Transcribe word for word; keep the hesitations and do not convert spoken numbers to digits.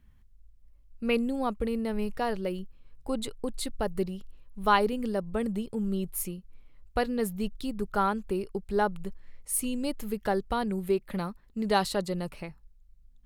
ਮੈਨੂੰ ਆਪਣੇ ਨਵੇਂ ਘਰ ਲਈ ਕੁੱਝ ਉੱਚ ਪੱਧਰੀ ਵਾਇਰਿੰਗ ਲੱਭਣ ਦੀ ਉਮੀਦ ਸੀ, ਪਰ ਨਜ਼ਦੀਕੀ ਦੁਕਾਨ 'ਤੇ ਉਪਲਬਧ ਸੀਮਿਤ ਵਿਕਲਪਾਂ ਨੂੰ ਵੇਖਣਾ ਨਿਰਾਸ਼ਾਜਨਕ ਹੈ।